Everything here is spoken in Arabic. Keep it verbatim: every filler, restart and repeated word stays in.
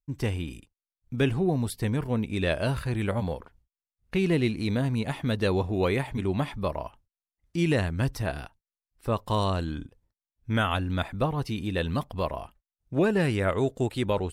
انتهي، بل هو مستمر إلى آخر العمر. قيل للإمام أحمد وهو يحمل محبرة: إلى متى؟ فقال: مع المحبرة إلى المقبرة. ولا يعوق كبر